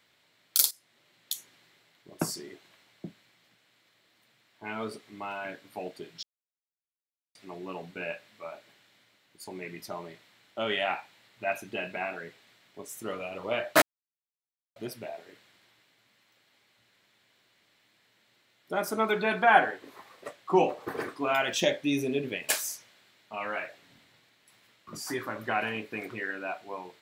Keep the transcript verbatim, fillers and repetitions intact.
Let's see. How's my voltage? In a little bit, but this will maybe tell me, oh yeah, that's a dead battery. Let's throw that away. This battery. That's another dead battery. Cool. Glad I checked these in advance. All right. Let's see if I've got anything here that will